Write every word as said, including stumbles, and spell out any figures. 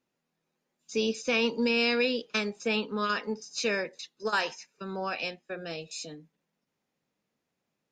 See Saint Mary and Saint Martin's Church, Blyth for more information.